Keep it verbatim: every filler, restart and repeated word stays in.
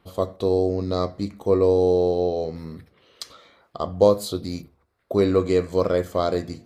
Ho fatto un piccolo mm, abbozzo di quello che vorrei fare di